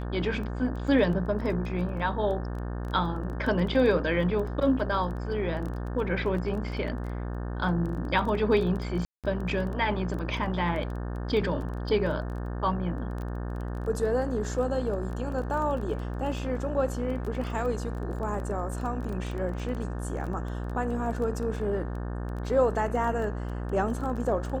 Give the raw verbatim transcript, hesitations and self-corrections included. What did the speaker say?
也就是资资源的分配不均，然后嗯，可能就有的人就分不到资源或者说金钱，嗯，然后就会引起纷争。那你怎么看待这种这个方面呢？我觉得你说的有一定的道理，但是中国其实不是还有一句古话叫仓廪实而知礼节嘛？换句话说就是只有大家的粮仓比较充